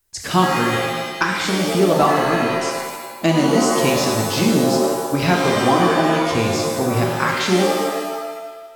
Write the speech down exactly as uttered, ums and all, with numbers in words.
conquered actually feel about the Romans. And in this case of the Jews, we have the one and only case where we have actual